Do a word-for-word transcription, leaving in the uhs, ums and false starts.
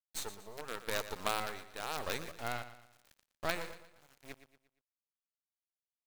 some more about the Maori Darling. Uh, Ray,